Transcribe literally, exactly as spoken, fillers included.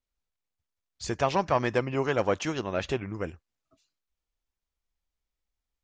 Cet argent permet d'améliorer la voiture et d'en acheter de nouvelles.